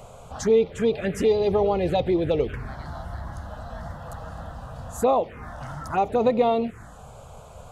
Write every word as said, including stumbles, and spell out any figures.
tweak, tweak until everyone is happy with the look. So, after the gun,